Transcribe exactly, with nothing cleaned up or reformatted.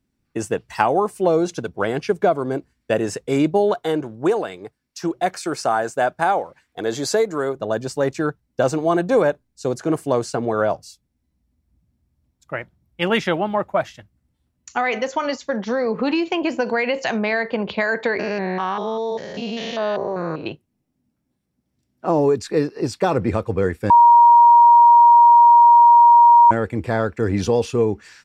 is that power flows to the branch of government that is able and willing to exercise that power. And as you say, Drew, the legislature doesn't want to do it, so it's going to flow somewhere else. That's great. Alicia, one more question. All right, this one is for Drew. Who do you think is the greatest American character in novel, T V, or movie? Oh, it's it's got to be Huckleberry Finn. American character. He's also